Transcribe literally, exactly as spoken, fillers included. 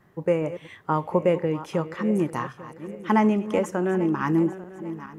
고백, 어, 고백을 기억합니다. 하나님께서는 많은